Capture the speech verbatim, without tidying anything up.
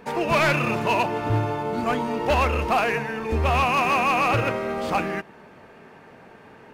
Tuerto, no importa el lugar, sal